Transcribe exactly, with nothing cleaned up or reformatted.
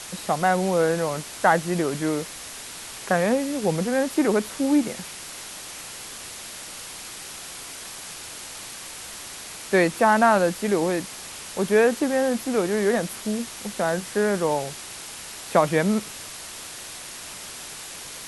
小麦木的那种大鸡柳就感觉我们这边的鸡柳会粗一点。对，加拿大的鸡柳会，我觉得这边的鸡柳就是有点粗，我喜欢吃那种小学